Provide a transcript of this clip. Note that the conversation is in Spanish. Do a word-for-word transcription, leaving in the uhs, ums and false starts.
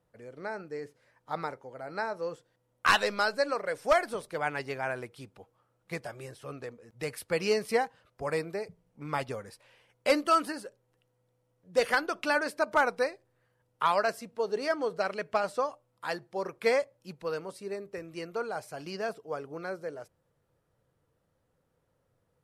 Mario Hernández, a Marco Granados, además de los refuerzos que van a llegar al equipo, que también son de, de experiencia, por ende, mayores. Entonces, dejando claro esta parte, ahora sí podríamos darle paso al por qué y podemos ir entendiendo las salidas o algunas de las